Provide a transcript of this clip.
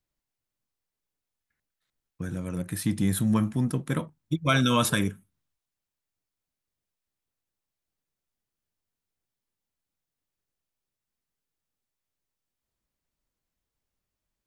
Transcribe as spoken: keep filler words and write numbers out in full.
Pues la verdad que sí, tienes un buen punto, pero igual no vas a ir.